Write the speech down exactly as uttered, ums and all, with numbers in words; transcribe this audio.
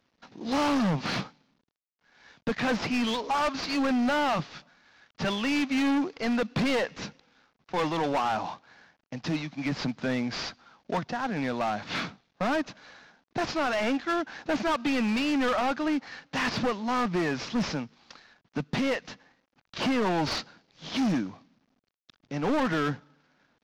love. Because he loves you enough to leave you in the pit for a little while until you can get some things worked out in your life, right? That's not anger. That's not being mean or ugly. That's what love is. Listen, the pit kills you in order